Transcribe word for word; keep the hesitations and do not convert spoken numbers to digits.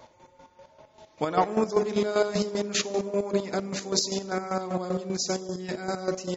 ونعوذ بالله من شرور أنفسنا ومن سيئات